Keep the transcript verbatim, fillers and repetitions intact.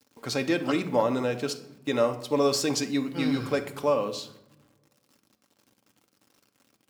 Because I did read one, and I just, you know, it's one of those things that you, you, you click close.